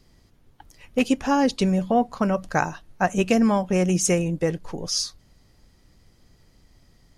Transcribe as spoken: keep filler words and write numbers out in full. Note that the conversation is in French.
L'équipage de Miro Konopka a également réalisé une belle course.